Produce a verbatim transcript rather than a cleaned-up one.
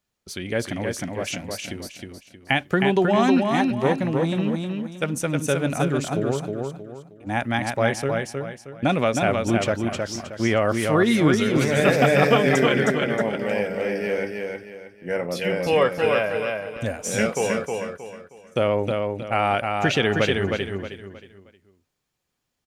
So you guys so can you always send questions, questions to, to, to at Pringle the One, at Broken Wing, seven seven seven underscore, and at Max Spicer. None of us None have of us blue check blue check marks. We are we free are users. Yeah, Twitter, Twitter. Oh, man. Yeah, yeah, yeah. You got about that. Poor for that. Yes. Too poor. So, uh, appreciate everybody, everybody, everybody, everybody.